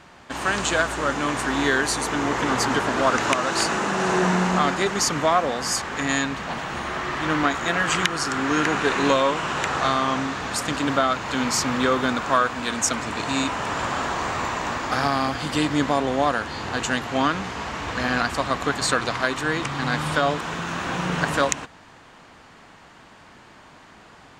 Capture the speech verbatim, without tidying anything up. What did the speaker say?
My friend Jeff, who I've known for years, who's been working on some different water products, uh, gave me some bottles, and you know, my energy was a little bit low. Um, I was thinking about doing some yoga in the park and getting something to eat. Uh, he gave me a bottle of water. I drank one, and I felt how quick it started to hydrate, and I felt, I felt